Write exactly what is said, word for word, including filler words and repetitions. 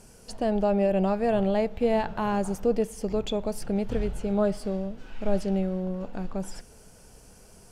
Dom je renoviran, lep je, a za studije sam se odlučila u Kosovskoj Mitrovici i moji su rođeni u Kosovskoj.